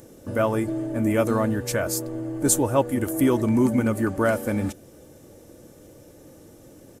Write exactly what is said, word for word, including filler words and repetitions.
belly, and the other on your chest. This will help you to feel the movement of your breath and enjoy